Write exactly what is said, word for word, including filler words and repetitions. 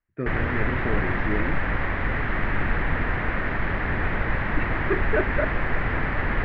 Todo negro sobre el cielo.